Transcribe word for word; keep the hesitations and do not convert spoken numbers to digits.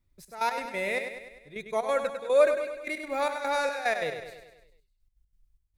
व्यवसाय में रिकॉर्ड तोड़ बिक्री भ रहल अछि।